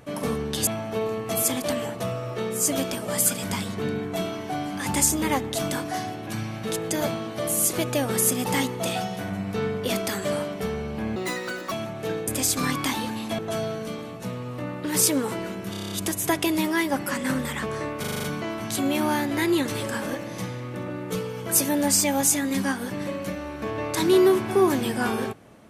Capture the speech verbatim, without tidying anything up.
それとも全てを忘れたい？私ならきっときっと全てを忘れたいって言ったんをしてしまいたい。もしも一つだけ願いが叶うなら、君は何を願う？自分の幸せを願う？他人の不幸を願う？